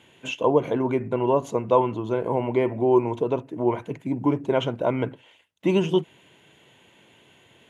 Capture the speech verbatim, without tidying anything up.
الشوط الأول حلو جدًا وضاغط صن داونز وزانقهم وجايب جون وتقدر ت ومحتاج تجيب الجون التاني عشان تأمِّن، تيجي الشوط